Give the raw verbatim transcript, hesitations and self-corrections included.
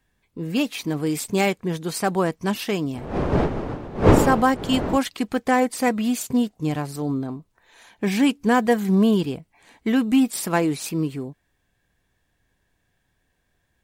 вечно выясняют между собой отношения. Собаки и кошки пытаются объяснить неразумным. Жить надо в мире, любить свою семью.